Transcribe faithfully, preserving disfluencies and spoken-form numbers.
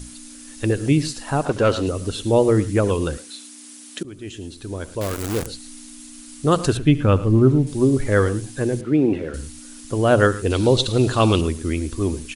and at least half a dozen of the smaller yellowlegs, two additions to my Florida list. Not to speak of a little blue heron and a green heron, the latter in a most uncommonly green plumage.